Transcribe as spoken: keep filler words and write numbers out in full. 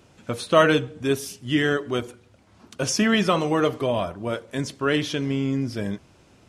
I've started this year with a series on the Word of God, what inspiration means and